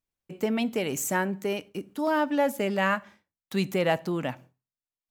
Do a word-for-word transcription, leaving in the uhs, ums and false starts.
Tema interesante. Eh, Tú hablas de la tuiteratura.